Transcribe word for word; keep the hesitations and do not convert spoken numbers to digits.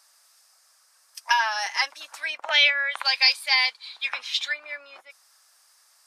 uh, M P three players, like I said. You can stream your music.